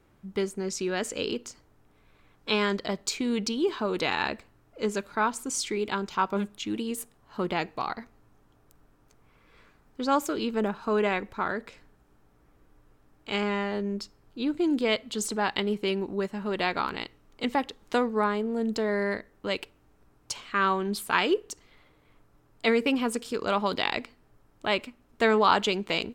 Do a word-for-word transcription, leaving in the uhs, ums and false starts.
Business U S eight. And a two D Hodag is across the street on top of Judy's Hodag Bar. There's also even a Hodag Park. And you can get just about anything with a Hodag on it. In fact, the Rhinelander, like, town site, everything has a cute little Hodag. Like, their lodging thing